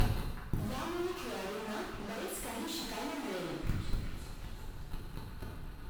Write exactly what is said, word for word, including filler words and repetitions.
यामुळे खेळाडूंना बरेच काही शिकायला मिळेल.